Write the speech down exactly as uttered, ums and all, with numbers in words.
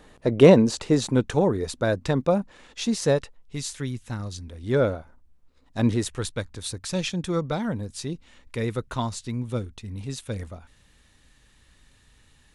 Against his notorious bad temper, she set his three thousand a year, and his prospective succession to a baronetcy gave a casting vote in his favour.